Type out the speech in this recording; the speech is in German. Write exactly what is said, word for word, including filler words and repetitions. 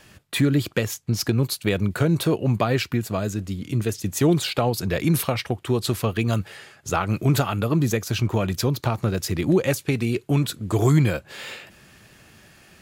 natürlich bestens genutzt werden könnte, um beispielsweise die Investitionsstaus in der Infrastruktur zu verringern, sagen unter anderem die sächsischen Koalitionspartner der C D U, S P D und Grüne.